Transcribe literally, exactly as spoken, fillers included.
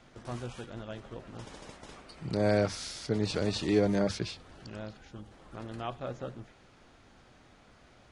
der Panzerschreck eine reinkloppen, ne? Nee, finde ich eigentlich eher nervig. Ja, schon lange Nachlass hat und